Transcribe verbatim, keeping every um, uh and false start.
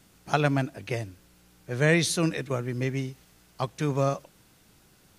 Parliament again. Very soon it will be maybe October